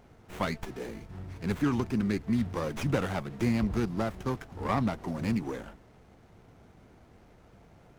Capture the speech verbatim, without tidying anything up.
fight today. And if you're looking to make me budge, you better have a damn good left hook, or I'm not going anywhere.